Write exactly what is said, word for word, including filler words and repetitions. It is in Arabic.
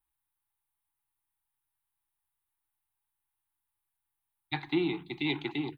لا، كتير كتير كتير.